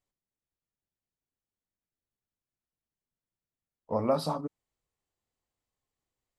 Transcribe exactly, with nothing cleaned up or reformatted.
والله يا صاحبي.